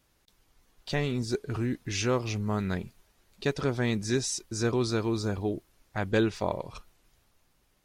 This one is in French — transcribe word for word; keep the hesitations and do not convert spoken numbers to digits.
quinze rue Georges Monin, quatre-vingt-dix, zéro zéro zéro à Belfort